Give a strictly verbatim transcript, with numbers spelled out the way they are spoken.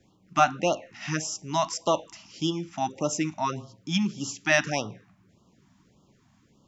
but that has not stopped him from pressing on in his spare time.